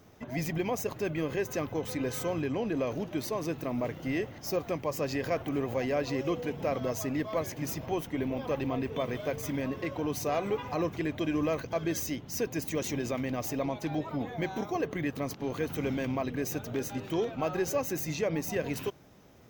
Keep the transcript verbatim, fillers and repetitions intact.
Visiblement, certains biens restent encore sur les sondes le long de la route sans être embarqués. Certains passagers ratent leur voyage et d'autres tardent à saigner parce qu'ils supposent que le montant demandé par les taximens est colossal alors que le taux de dollar a baissé. Cette situation les amène à se lamenter beaucoup. Mais pourquoi les prix des transports restent les mêmes malgré cette baisse du taux? M'adressant à ce sujet à M. Aristote.